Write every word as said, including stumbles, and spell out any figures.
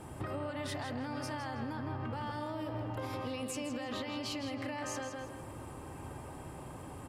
Куришь одну за одну, балуют ли тебя женщины красотой?